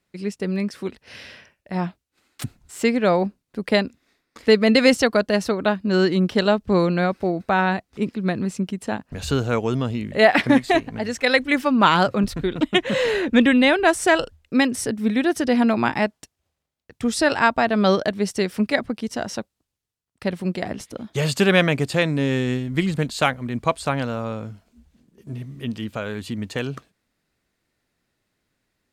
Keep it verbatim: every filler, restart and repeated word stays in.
virkelig stemningsfuldt. Ja, sikkert dog, du kan. Det, men det vidste jeg godt, da jeg så dig nede i en kælder på Nørrebro. Bare enkelt mand med sin guitar. Jeg sidder her og rødmer helt. Ja. Kan ikke se, men... Ej, det skal ikke blive for meget, undskyld. Men du nævnte også selv, mens at vi lytter til det her nummer, at du selv arbejder med, at hvis det fungerer på guitar, så kan det fungere alle steder. Ja, så det der med, at man kan tage en øh, hvilken som helst sang, om det er en popsang eller en, en, en, en metal,